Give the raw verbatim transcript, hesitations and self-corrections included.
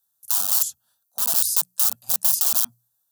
taas, kunnes sitten heti siinä